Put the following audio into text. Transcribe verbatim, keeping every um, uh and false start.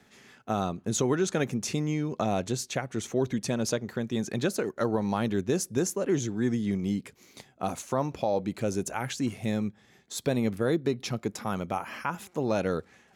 Um, and so we're just going to continue uh, just chapters four through ten of Second Corinthians. And just a, a reminder, this this letter is really unique uh, from Paul because it's actually him spending a very big chunk of time, about half the letter,